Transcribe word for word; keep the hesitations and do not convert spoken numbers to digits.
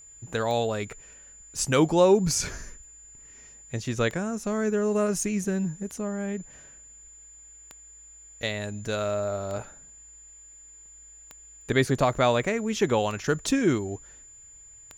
they're all like snow globes. And she's like, oh, sorry, they're a little out of season. It's all right. And uh, they basically talk about like, hey, we should go on a trip too.